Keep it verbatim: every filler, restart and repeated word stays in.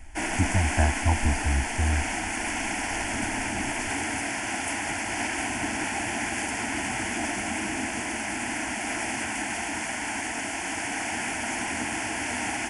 He sank back helpless in his chair.